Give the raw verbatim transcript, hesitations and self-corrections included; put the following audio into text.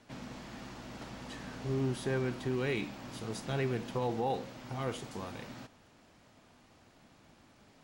two seven two eight, so it's not even twelve volt power supply.